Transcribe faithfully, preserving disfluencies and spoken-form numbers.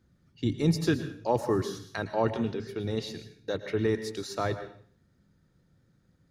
He instead offers an alternate explanation that relates to side